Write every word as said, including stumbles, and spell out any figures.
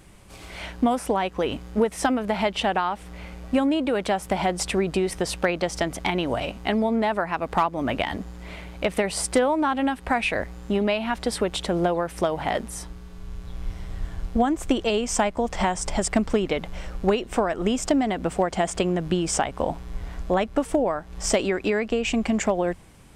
Most likely, with some of the head shut off, you'll need to adjust the heads to reduce the spray distance anyway, and will never have a problem again. If there's still not enough pressure, you may have to switch to lower flow heads. Once the A cycle test has completed, wait for at least a minute before testing the B cycle. Like before, set your irrigation controller